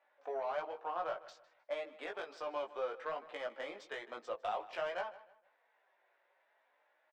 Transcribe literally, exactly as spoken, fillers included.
for Iowa products. And given some of the Trump campaign statements about China,